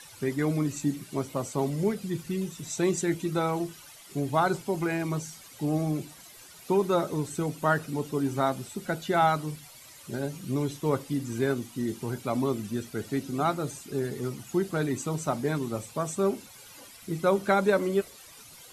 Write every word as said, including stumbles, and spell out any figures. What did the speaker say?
Peguei um município com uma situação muito difícil, sem certidão, com vários problemas, com todo o seu parque motorizado sucateado, né? Não estou aqui dizendo que estou reclamando de ex-prefeito, nada, eu fui para a eleição sabendo da situação, então cabe a mim